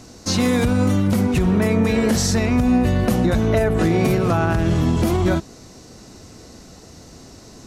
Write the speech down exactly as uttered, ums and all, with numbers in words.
You, you make me sing your every line.